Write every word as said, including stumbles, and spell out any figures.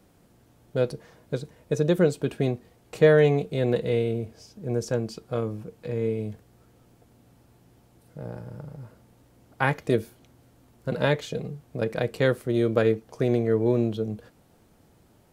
But it's, it's a difference between caring in a in the sense of a uh, active, an action, like I care for you by cleaning your wounds and